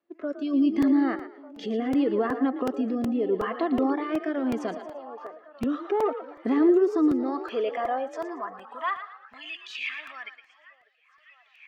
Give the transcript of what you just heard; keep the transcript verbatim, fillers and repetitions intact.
प्रतियोगितामा खेलाडीहरू आफ्ना प्रतिद्वन्दीहरूबाट डराएका रहेछन् र पो राम्रोसँग नखेलेका रहेछन् भन्ने कुरा मैले ख्याल गरेँ।